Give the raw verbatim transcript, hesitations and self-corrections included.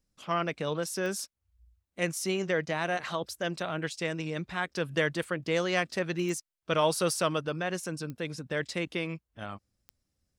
chronic illnesses, and seeing their data helps them to understand the impact of their different daily activities, but also some of the medicines and things that they're taking. Yeah.